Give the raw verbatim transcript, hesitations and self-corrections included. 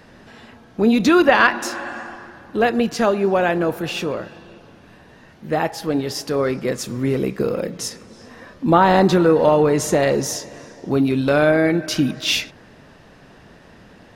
When you do that, let me tell you what I know for sure. That's when your story gets really good. Maya Angelou always says, when you learn, teach.